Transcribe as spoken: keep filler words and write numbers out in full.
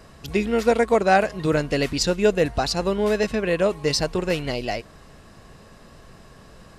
Dignos de recordar durante el episodio del pasado nueve de febrero de Saturday Night Live.